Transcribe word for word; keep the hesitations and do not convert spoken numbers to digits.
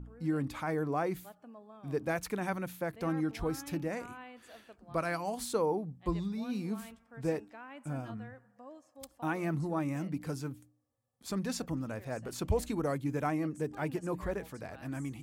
your entire life, that that's going to have an effect on your choice today. But I also believe that um, I am who I am because of some discipline that I've had. But Sapolsky would argue that I am that I get no credit for that. And I mean,